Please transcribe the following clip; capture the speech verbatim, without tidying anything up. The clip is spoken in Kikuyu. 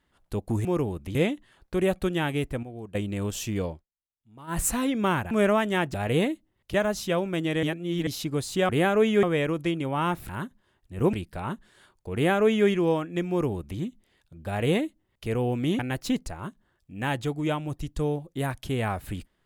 tũkuhĩ mũrũthi tũrĩa tũnyagĩte mũgũnda-inĩ ũcio. Maasai Mara mwero wa Nyanjarĩ kĩara cia ũmenyereri icigo cia rĩa rũiyũ werũ thĩinĩ wa Afrika nĩ Rũmrika kũrĩa rũiyũirwo nĩ mũrũthi, ngarĩ, kĩrũmi kana cheetah na njogu ya mũtitũ ya Kĩafrika.